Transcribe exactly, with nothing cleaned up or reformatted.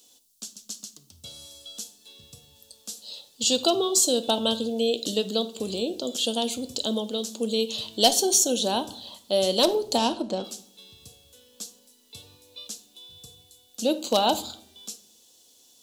Je commence par mariner le blanc de poulet. Donc je rajoute à mon blanc de poulet la sauce soja, euh, la moutarde, le poivre,